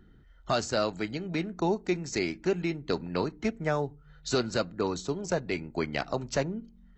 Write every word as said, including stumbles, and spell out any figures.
Họ sợ về những biến cố kinh dị cứ liên tục nối tiếp nhau, dồn dập đổ xuống gia đình của nhà ông Chánh.